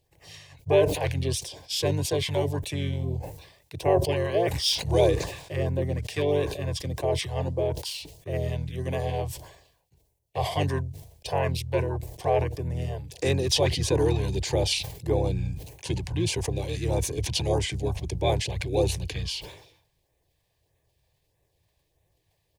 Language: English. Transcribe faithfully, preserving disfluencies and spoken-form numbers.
But I can just send the session over to Guitar Player X. Right. And they're going to kill it, and it's going to cost you a hundred bucks, and you're going to have a hundred times better product in the end. And it's like you said earlier, the trust going to the producer from the, you know, if, if it's an artist you've worked with a bunch, like it was in the case